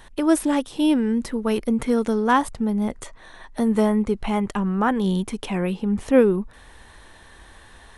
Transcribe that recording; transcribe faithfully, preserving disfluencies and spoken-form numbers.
It was like him to wait until the last minute and then depend on money to carry him through.